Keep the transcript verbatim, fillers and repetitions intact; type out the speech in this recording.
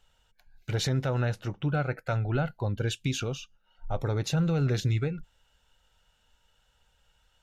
Presenta una estructura rectangular con tres pisos, aprovechando el desnivel